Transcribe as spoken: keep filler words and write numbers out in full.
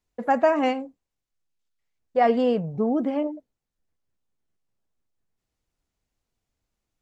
पता है क्या ये दूध है?